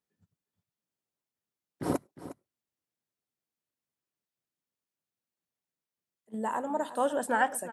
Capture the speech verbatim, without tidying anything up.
لا انا ما رحتهاش، بس انا عكسك.